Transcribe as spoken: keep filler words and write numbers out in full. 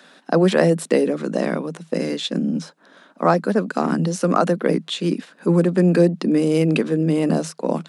I wish I had stayed over there with the Phaeacians, or I could have gone to some other great chief who would have been good to me and given me an escort.